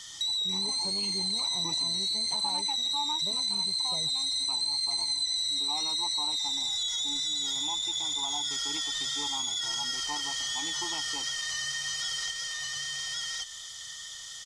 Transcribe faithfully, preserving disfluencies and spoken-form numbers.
Wir können hier nur eine Einigung erreichen, wenn dieses Geld